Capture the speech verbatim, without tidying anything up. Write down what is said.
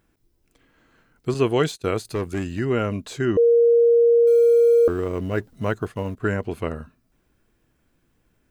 This is a voice test of the U M two uh, mic- microphone preamplifier.